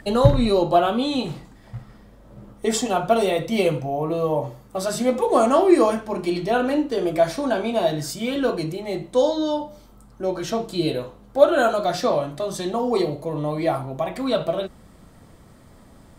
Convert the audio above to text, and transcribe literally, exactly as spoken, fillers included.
Es novio, para mí, es una pérdida de tiempo, boludo. O sea, si me pongo de novio es porque literalmente me cayó una mina del cielo que tiene todo lo que yo quiero. Por ahora no cayó, entonces no voy a buscar un noviazgo. ¿Para qué voy a perder?